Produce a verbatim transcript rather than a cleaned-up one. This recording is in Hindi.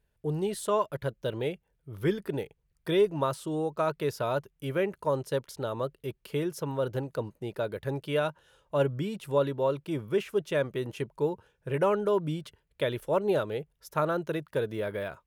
उन्नीस सौ अठहत्तर में, विल्क ने क्रेग मासुओका के साथ इवेंट कॉन्सेप्ट्स नामक एक खेल संवर्धन कंपनी का गठन किया और बीच वॉलीबॉल की विश्व चैंपियनशिप को रेडोंडो बीच, कैलिफ़ोर्निया में स्थानांतरित कर दिया गया।